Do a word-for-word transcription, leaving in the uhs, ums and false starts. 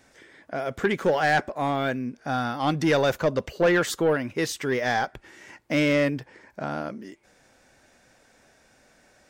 a pretty cool app on uh, on D L F called the Player Scoring History app, and um,